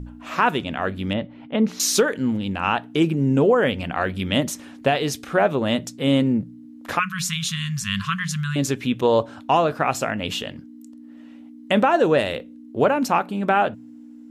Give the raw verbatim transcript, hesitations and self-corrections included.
having an argument, and certainly not ignoring an argument that is prevalent in conversations and hundreds of millions of people all across our nation. And by the way, what I'm talking about